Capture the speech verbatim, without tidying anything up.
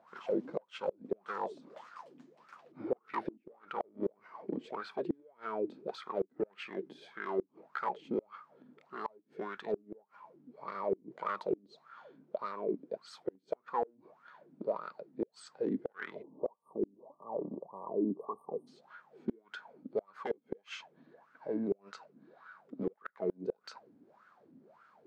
this video out, so I want you to consider live food in your wow gardens. Wow, it's physical. That is a very local wow process food for fish, and would recommend it.